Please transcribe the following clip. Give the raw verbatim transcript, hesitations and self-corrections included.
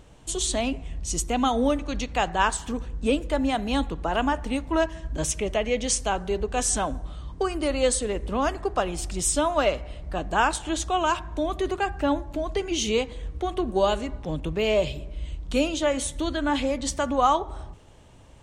SUSEM, Sistema Único de Cadastro e Encaminhamento para a Matrícula da Secretaria de Estado de Educação. O endereço eletrônico para inscrição é cadastro escolar ponto educacão ponto m g ponto gov ponto b r. Quem já estuda na rede estadual